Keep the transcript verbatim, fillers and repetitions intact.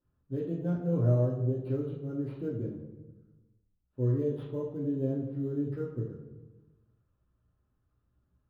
They did not know, however, that Joseph understood them, for he had spoken to them through an interpreter.